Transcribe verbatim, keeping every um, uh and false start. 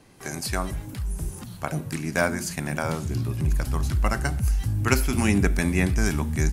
atención para utilidades generadas del dos mil catorce para acá, pero esto es muy independiente de lo que